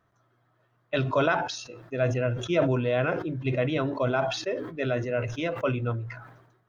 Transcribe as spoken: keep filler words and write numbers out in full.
El col·lapse de la jerarquia booleana implicaria un col·lapse de la jerarquia polinòmica.